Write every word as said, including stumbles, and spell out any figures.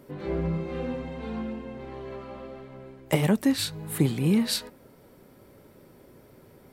Έρωτες, φιλίες,